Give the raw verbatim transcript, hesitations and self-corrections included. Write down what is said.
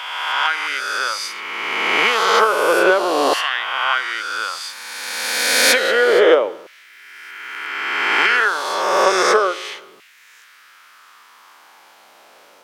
Why we exist. Simplifying why we exist. Six years ago, leaders on the church